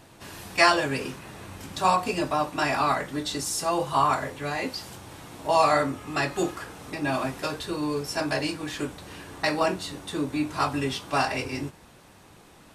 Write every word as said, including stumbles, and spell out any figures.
gallery talking about my art, which is so hard, right? Or my book, you know, I go to somebody who should, I want to be published by,